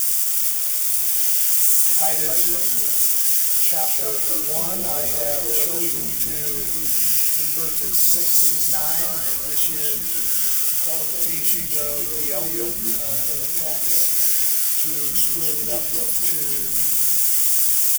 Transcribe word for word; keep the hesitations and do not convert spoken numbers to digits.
Titus chapter one, I have chosen to, in verses six through nine, which is the qualifications of the elder uh, in the text, to split it up to